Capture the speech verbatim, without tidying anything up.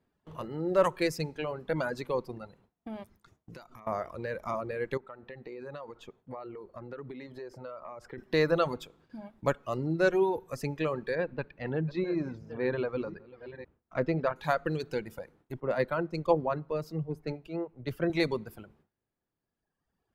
అందరు ఒకే సింక్ లో ఉంటే మ్యాజిక్ అవుతుందని. ఆ నెరేటివ్ కంటెంట్ ఏదైనా అవ్వచ్చు, వాళ్ళు అందరూ బిలీవ్ చేసిన ఆ స్క్రిప్ట్ ఏదైనా అవ్వచ్చు, బట్ అందరూ సింక్ లో ఉంటే దట్ ఎనర్జీ ఇస్ వేరే లెవెల్. అది I think that happened with thirty five. ఇప్పుడు I can't think of one person who's thinking differently about the film.